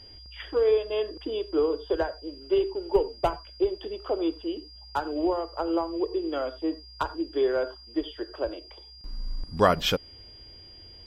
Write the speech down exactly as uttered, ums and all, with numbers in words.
training people so that they could go back into the community and work along with the nurses at the various district clinics. Bradshaw.